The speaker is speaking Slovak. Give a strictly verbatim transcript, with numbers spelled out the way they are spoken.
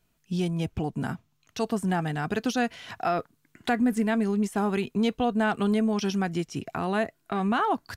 je neplodná. Čo to znamená? Pretože uh, tak medzi nami ľuďmi sa hovorí, neplodná, no nemôžeš mať deti. Ale uh, málo